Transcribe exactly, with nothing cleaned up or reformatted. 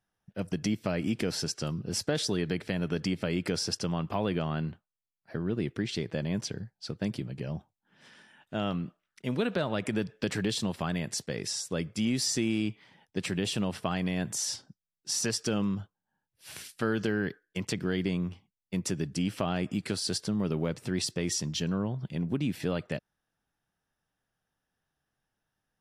of the DeFi ecosystem, especially a big fan of the DeFi ecosystem on Polygon. I really appreciate that answer. So thank you, Miguel. Um, and what about like the, the traditional finance space? Like, do you see the traditional finance system further integrating into the DeFi ecosystem or the Web three space in general? And what do you feel like that?